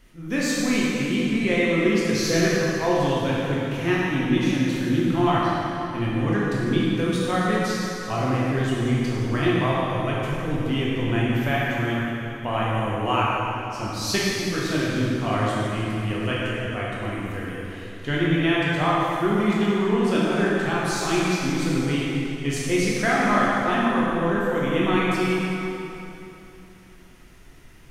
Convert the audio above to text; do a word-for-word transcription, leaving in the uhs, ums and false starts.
This week, the E P A released a Senate proposal that could cap emissions for new cars. And in order to meet those targets, automakers will need to ramp up electrical vehicle manufacturing by a lot. Some sixty percent of new cars will need to be electric by twenty thirty. Joining me now to talk through these new rules and other top science news of the week is Casey Crownhart, climate reporter for the M I T